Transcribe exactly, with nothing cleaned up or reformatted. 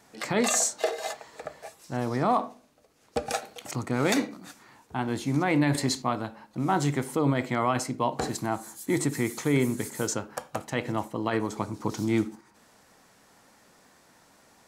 case. There we are. It'll go in. And as you may notice by the, the magic of filmmaking, our icy box is now beautifully clean because uh, I've taken off the label so I can put a new